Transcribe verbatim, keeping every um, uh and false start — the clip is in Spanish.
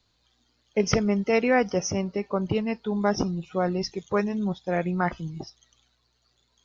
El cementerio adyacente contiene tumbas inusuales que pueden mostrar imágenes.